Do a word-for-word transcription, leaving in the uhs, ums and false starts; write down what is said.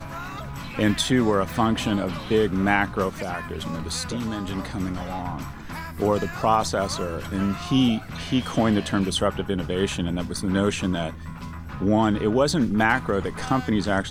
and two were a function of big macro factors, you know, the steam engine coming along, or the processor. And he he coined the term disruptive innovation, and that was the notion that, one, it wasn't macro, that companies actually